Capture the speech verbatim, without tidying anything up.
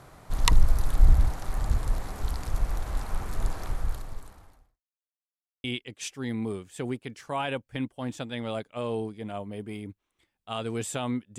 Extreme move. So we could try to pinpoint something. We're like, oh, you know, maybe uh, there was some